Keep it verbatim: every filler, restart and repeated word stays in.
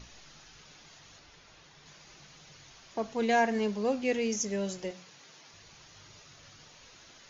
Популярные блогеры и звезды.